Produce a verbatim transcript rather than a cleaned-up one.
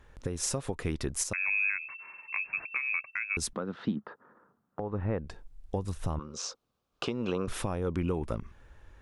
They suffocated by the feet, or the head, or the thumbs, kindling fire below them.